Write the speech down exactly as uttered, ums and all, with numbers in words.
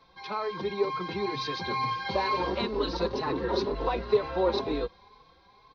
Atari video computer system. Battle endless attackers. Fight their force field.